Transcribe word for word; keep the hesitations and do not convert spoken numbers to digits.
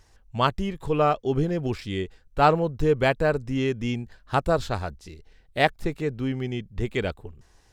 মাটির খোলা ওভেনে বসিয়ে তার মধ্যে ব্যাটার দিয়ে দিন হাতার সাহায্যে। এক থেকে দুই মিনিট ঢেকে রাখুন